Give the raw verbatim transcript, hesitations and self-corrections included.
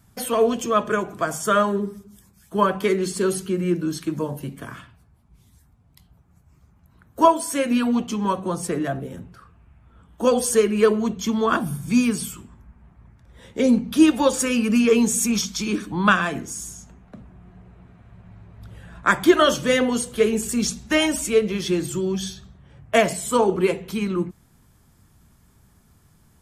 Sua última preocupação com aqueles seus queridos que vão ficar? Qual seria o último aconselhamento? Qual seria o último aviso? Em que você iria insistir mais? Aqui nós vemos que a insistência de Jesus é sobre aquilo